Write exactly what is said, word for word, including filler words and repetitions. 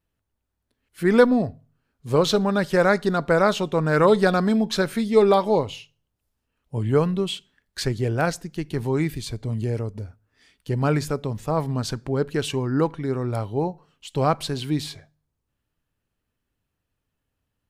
«Φίλε μου, δώσε μου ένα χεράκι να περάσω το νερό για να μην μου ξεφύγει ο λαγός». Ο λιόντος ξεγελάστηκε και βοήθησε τον γέροντα και μάλιστα τον θαύμασε που έπιασε ολόκληρο λαγό στο άψε σβήσε.